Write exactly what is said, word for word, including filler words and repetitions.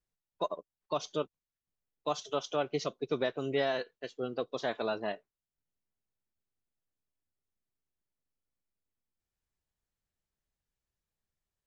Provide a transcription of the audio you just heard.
ক- কষ্ট কষ্ট টষ্ট আর কি সবকিছু বেতন দিয়ে শেষ পর্যন্ত পোষায় ফেলা যায়।